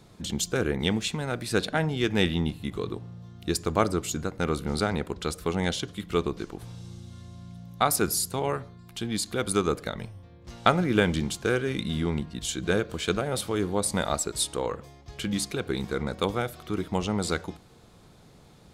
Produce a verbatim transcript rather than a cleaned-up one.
dzień cztery nie musimy napisać ani jednej linijki kodu. Jest to bardzo przydatne rozwiązanie podczas tworzenia szybkich prototypów. Asset Store, czyli sklep z dodatkami. Unreal Engine cztery i Unity trzy D posiadają swoje własne Asset Store, czyli sklepy internetowe, w których możemy zakupić